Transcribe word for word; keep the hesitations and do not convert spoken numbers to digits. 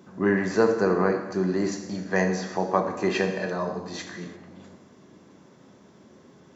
We reserve the right to list events for publication at our own discretion.